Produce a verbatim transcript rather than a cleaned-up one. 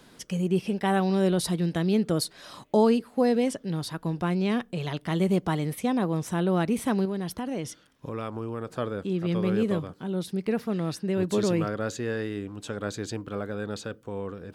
que dirigen cada uno de los ayuntamientos. Hoy, jueves, nos acompaña el alcalde de Palenciana, Gonzalo Ariza. Muy buenas tardes. Hola, muy buenas tardes. Y bienvenido a, a los micrófonos de Hoy por Hoy. Muchísimas gracias y muchas gracias siempre a la cadena SER por